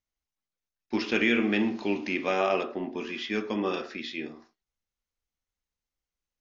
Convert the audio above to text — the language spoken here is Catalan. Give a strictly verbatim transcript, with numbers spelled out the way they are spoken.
Posteriorment cultivà la composició com a afició.